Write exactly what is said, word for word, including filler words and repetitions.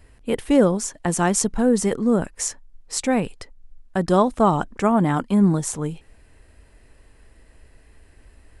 It feels, as I suppose it looks, straight. A dull thought drawn out endlessly.